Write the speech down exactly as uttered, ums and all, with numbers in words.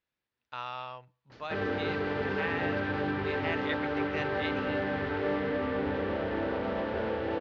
Um, but it had it had everything that any